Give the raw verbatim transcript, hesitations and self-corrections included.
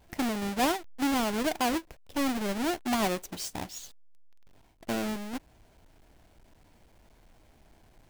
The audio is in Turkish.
kınamında binaları alıp kendilerine mal etmişler. Ee,